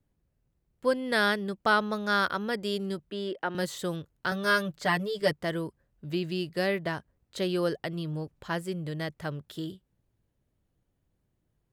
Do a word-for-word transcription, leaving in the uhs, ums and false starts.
ꯄꯨꯟꯅ ꯅꯨꯄꯥ ꯃꯉꯥ ꯑꯃꯗꯤ ꯅꯨꯄꯤ ꯑꯃꯁꯨꯡ ꯑꯉꯥꯡ ꯆꯅꯤꯒ ꯇꯔꯨꯛ ꯕꯤꯕꯤꯒꯔꯗ ꯆꯌꯣꯜ ꯑꯅꯤꯃꯨꯛ ꯐꯥꯖꯤꯟꯗꯨꯅ ꯊꯝꯈꯤ꯫